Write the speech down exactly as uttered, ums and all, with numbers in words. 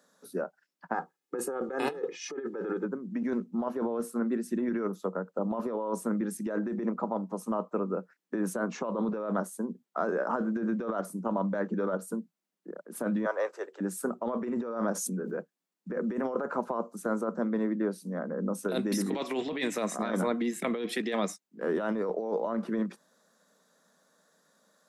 ya. Ha, mesela ben de şöyle bir bedel ödedim. Bir gün mafya babasının birisiyle yürüyoruz sokakta. Mafya babasının birisi geldi, benim kafam tasını attırdı. Dedi sen şu adamı dövemezsin. Hadi dedi döversin, tamam belki döversin. Sen dünyanın en tehlikelisisin ama beni dövemezsin dedi. Benim orada kafa attı. Sen zaten beni biliyorsun yani. Nasıl yani deli psikopat bir... ruhlu bir insansın. Yani. Sana bir insan böyle bir şey diyemez. Yani o anki benim